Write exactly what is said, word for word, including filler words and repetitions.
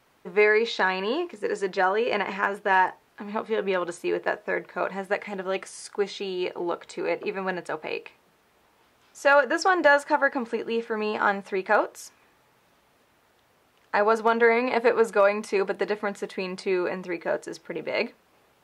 Very shiny because it is a jelly, and it has that, I hope you'll be able to see with that third coat, it has that kind of like squishy look to it even when it's opaque. So this one does cover completely for me on three coats. I was wondering if it was going to, but the difference between two and three coats is pretty big.